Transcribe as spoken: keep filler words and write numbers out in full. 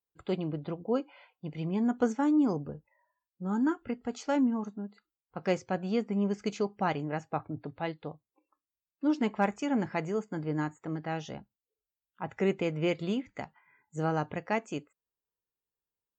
Кто-нибудь другой непременно позвонил бы, но она предпочла мерзнуть, пока из подъезда не выскочил парень в распахнутом пальто. Нужная квартира находилась на двенадцатом этаже. Открытая дверь лифта звала прокатиться.